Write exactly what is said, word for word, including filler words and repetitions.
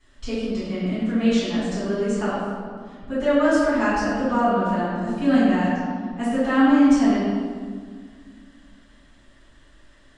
taking to him information as to Lily's health, but there was perhaps at the bottom of them a feeling that, as the family intended